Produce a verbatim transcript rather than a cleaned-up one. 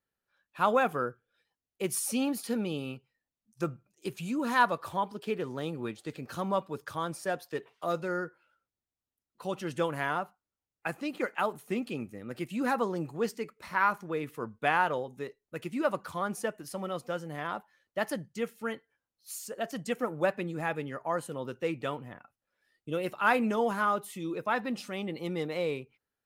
However, it seems to me the if you have a complicated language that can come up with concepts that other cultures don't have, I think you're outthinking them. Like if you have a linguistic pathway for battle that, like if you have a concept that someone else doesn't have, that's a different, that's a different weapon you have in your arsenal that they don't have. You know, if I know how to, if I've been trained in M M A